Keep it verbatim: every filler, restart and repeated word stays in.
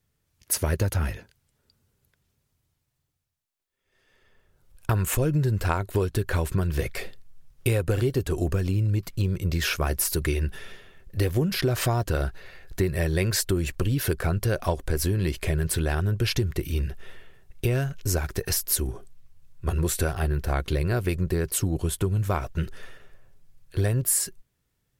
Zweiter Teil. Am folgenden Tag wollte Kaufmann weg. Er beredete Oberlin, mit ihm in die Schweiz zu gehen. Der Wunsch Lavater, den er längst durch Briefe kannte, auch persönlich kennenzulernen, bestimmte ihn. Er sagte es zu. Man musste einen Tag länger wegen der Zurüstungen warten. Lenz